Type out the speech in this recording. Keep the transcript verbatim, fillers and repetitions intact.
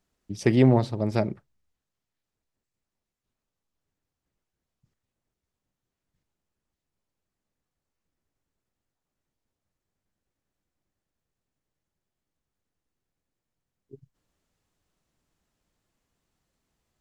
Y seguimos avanzando.